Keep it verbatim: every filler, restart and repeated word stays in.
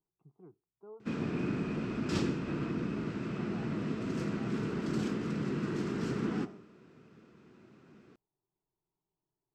consider those.